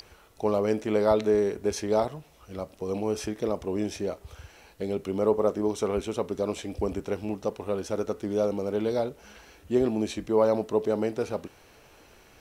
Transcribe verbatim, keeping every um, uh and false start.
con la venta ilegal de, de cigarros. La, podemos decir que en la provincia, en el primer operativo que se realizó, se aplicaron cincuenta y tres multas por realizar esta actividad de manera ilegal, y en el municipio de Bayamo propiamente se aplicó